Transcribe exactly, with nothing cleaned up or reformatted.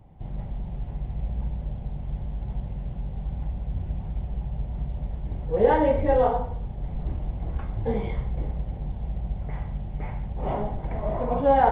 我让你去了。哎呀，什么车呀？